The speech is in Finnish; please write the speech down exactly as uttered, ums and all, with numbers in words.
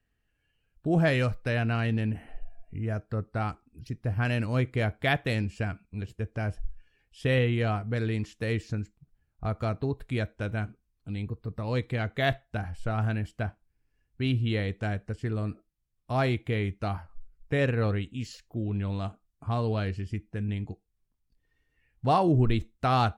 puheenjohtajanainen ja tota, sitten hänen oikea kätensä, ja sitten taas C I A Berlin Stations alkaa tutkia tätä niin kuin tota oikeaa kättä, saa hänestä vihjeitä, että sillä on aikeita terrori-iskuun, jolla haluaisi sitten niin kuin vauhdittaa